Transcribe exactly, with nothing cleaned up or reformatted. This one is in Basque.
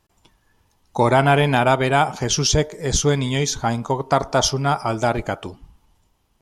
Koranaren arabera Jesusek ez zuen inoiz jainkotartasuna aldarrikatu.